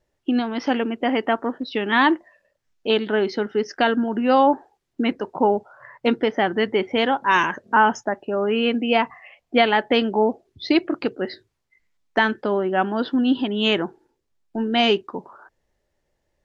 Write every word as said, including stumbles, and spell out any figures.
y no me salió mi tarjeta profesional, el revisor fiscal murió, me tocó empezar desde cero a- hasta que hoy en día ya la tengo, sí, porque pues tanto digamos un ingeniero, un médico,